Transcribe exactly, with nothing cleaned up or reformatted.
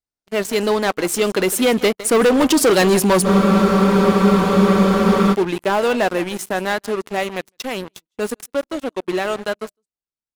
ejerciendo una presión creciente sobre muchos organismos. Publicado en la revista Nature Climate Change, los expertos recopilaron datos